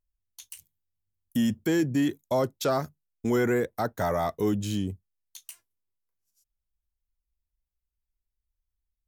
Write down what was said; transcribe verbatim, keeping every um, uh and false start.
Ite dị ọcha nwere akara ojii.